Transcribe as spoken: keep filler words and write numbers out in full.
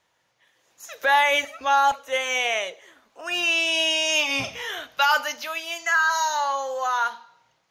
Space Mountain! Whee! Bowser Junior, no!